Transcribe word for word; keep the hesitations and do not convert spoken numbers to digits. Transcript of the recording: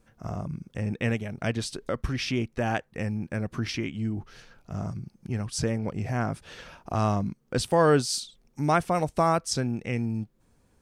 Um, and, and again, I just appreciate that and, and appreciate you, um, you know, saying what you have. Um, as far as my final thoughts and, and